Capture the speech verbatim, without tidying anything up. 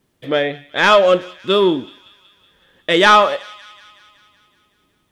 man. I don't, dude. And y'all.